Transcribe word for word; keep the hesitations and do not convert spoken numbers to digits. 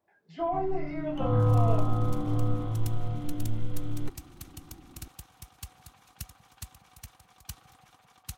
Join the earlobe.